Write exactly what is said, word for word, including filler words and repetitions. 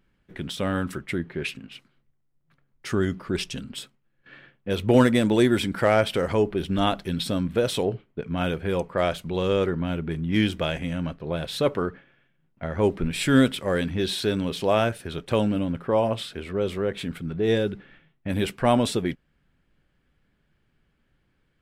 concern for true Christians. True Christians. As born-again believers in Christ, our hope is not in some vessel that might have held Christ's blood or might have been used by him at the Last Supper. Our hope and assurance are in his sinless life, his atonement on the cross, his resurrection from the dead, and his promise of eternal